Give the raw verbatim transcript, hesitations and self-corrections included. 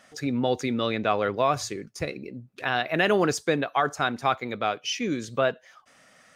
multi-million dollar lawsuit. Uh, and I don't want to spend our time talking about shoes, but